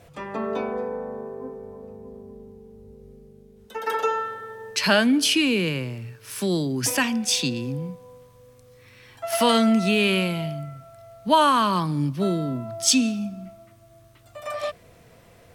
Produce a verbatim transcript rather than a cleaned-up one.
城阙辅三秦，风烟望五津。